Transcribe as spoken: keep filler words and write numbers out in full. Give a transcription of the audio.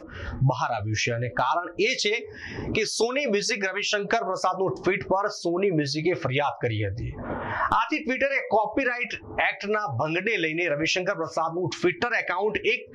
બહાર આવ્યું છે અને કારણ એ છે કે સોની મ્યુઝિક રવિશંકર પ્રસાદનું ટ્વીટ પર સોની મ્યુઝિકે ફરિયાદ કરી હતી. આથી ટ્વિટરે કોપીરાઇટ એક્ટના ભંગને લઈને રવિશંકર પ્રસાદનું ટ્વિટર એકાઉન્ટ એક